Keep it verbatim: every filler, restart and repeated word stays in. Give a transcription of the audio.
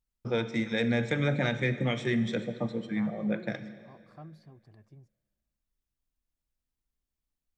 ثلاثين، لان الفيلم ده كان ألفين واتنين وعشرين مش ألفين وخمسة وعشرين، اه اه ده كان. خمسة اه خمسة وتلاتين.